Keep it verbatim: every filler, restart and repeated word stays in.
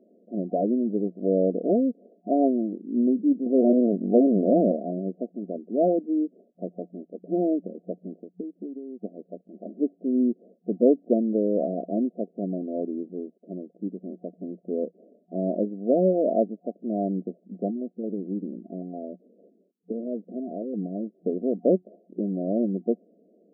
kind of diving into this world, or um, maybe just learning, learning more. Um, there's sections on theology, there's sections for parents, there's sections for faith leaders, there's sections on history, for both gender uh, and sexual minorities. There's kind of two different sections to it, uh, as well as a section on just general further reading. Uh, they have kind of all of my favorite books in there, and the books